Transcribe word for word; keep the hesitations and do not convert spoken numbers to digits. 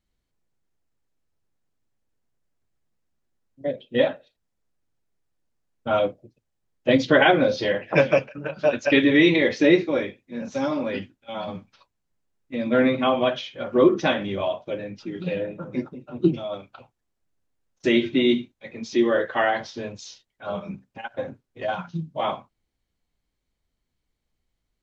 Right. Yeah. Uh, thanks for having us here. It's good to be here safely and soundly, um, and learning how much uh, road time you all put into your day. Um, safety, I can see where car accidents um, happen. Yeah. Wow.